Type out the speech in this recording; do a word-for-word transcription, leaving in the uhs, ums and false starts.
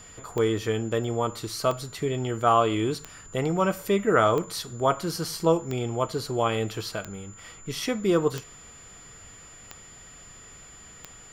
equation, then you want to substitute in your values, then you want to figure out what does the slope mean, what does the y-intercept mean. You should be able to